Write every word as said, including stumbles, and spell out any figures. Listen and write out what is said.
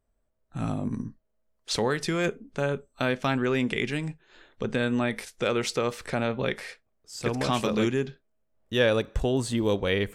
um, story to it that I find really engaging. But then like the other stuff kind of like so gets convoluted. That, like, yeah, it like pulls you away